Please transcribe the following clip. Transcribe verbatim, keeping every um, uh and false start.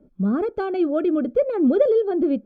மாரத்தானை ஓடி முடித்து நான் முதலில் வந்துவிட்டேன்.